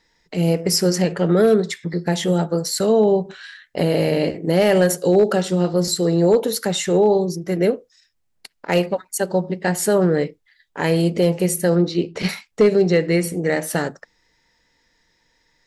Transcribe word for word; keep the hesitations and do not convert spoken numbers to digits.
é, pessoas reclamando, tipo, que o cachorro avançou é, nelas, ou o cachorro avançou em outros cachorros, entendeu? Aí começa a complicação, né? Aí tem a questão de. Teve um dia desse engraçado.